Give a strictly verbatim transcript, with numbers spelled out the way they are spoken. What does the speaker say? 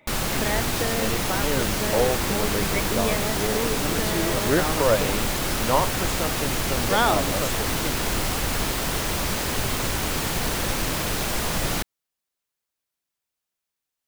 We're praying not for something from the us.